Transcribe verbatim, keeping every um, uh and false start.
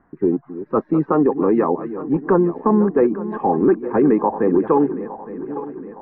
權實施生育女幼，已更深地藏匿喺美國社會中。